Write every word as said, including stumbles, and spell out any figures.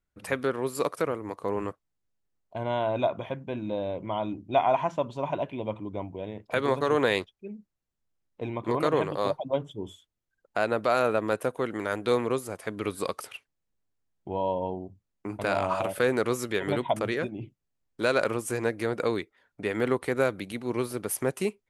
بتحب الرز اكتر ولا المكرونه؟ انا لا بحب ال... مع ال... لا على حسب بصراحه الاكل اللي باكله جنبه، يعني بتحب اكون باكل مكرونه ايه؟ chicken. المكرونه مكرونه، بحب اه. بصراحه الوايت صوص. انا بقى لما تاكل من عندهم رز هتحب الرز اكتر. واو. انت انا حرفيا الرز بيعملوه شكلك بطريقه. حمستني. لا لا، الرز هناك جامد قوي. بيعملوا كده، بيجيبوا رز بسمتي